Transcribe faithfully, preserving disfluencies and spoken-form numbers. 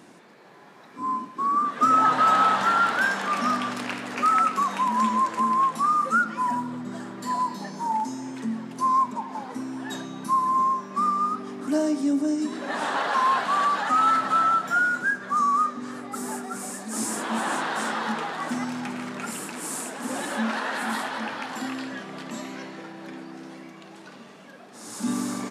因为